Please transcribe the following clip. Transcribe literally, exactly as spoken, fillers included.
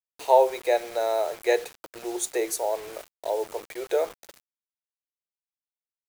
how we can uh, get BlueStacks on our computer.